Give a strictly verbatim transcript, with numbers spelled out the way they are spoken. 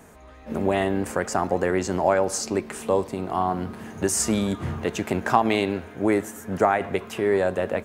When, for example, there is an oil slick floating on the sea, that you can come in with dried bacteria that